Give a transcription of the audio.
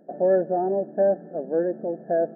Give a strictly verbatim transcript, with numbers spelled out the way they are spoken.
A horizontal test, a vertical test,